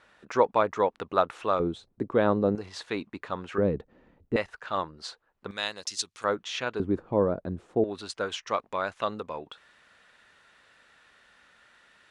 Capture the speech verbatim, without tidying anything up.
Drop by drop the blood flows. The ground under his feet becomes red. Death comes. The man at his approach shudders with horror and falls as though struck by a thunderbolt.